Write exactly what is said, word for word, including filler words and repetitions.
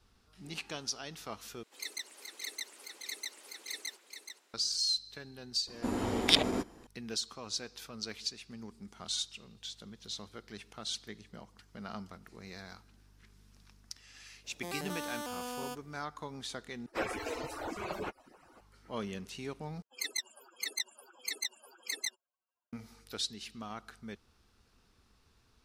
nicht ganz einfach für das tendenziell in das Korsett von sechzig Minuten passt. Und damit es auch wirklich passt, lege ich mir auch meine Armbanduhr hierher. Ich beginne mit ein paar Vorbemerkungen. Ich sage Ihnen Orientierung. Das nicht mag mit